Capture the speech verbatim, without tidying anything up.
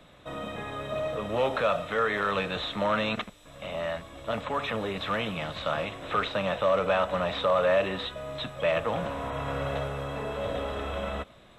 I woke up very early this morning, and unfortunately it's raining outside. First thing I thought about when I saw that is, it's a bad omen.